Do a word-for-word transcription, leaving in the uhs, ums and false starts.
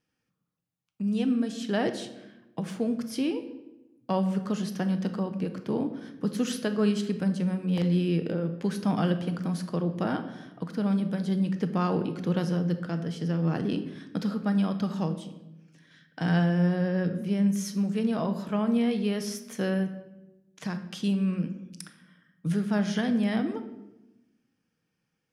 nie myśleć o funkcji, o wykorzystaniu tego obiektu, bo cóż z tego, jeśli będziemy mieli pustą, ale piękną skorupę, o którą nie będzie nikt dbał i która za dekadę się zawali, no to chyba nie o to chodzi. E, więc mówienie o ochronie jest takim wyważeniem